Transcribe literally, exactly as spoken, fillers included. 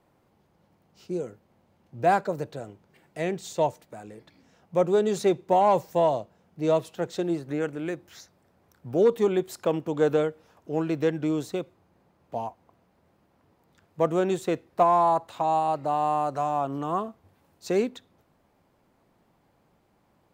here, back of the tongue and soft palate. But when you say pa, fa, the obstruction is near the lips. Both your lips come together, only then do you say pa. But when you say ta, tha, da, da, na, say it.